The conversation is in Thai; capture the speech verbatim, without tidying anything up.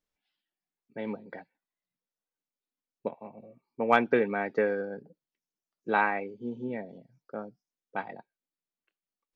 ไม่เหมือนกันบอกบางวันตื่นมาเจอไลน์เหี้ยๆก็ไปละ